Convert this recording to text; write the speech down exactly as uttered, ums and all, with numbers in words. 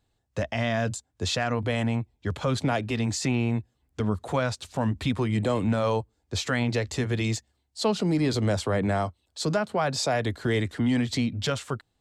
the ads, the shadow banning, your post not getting seen, the request from people you don't know, the strange activities. Social media is a mess right now. So that's why I decided to create a community just for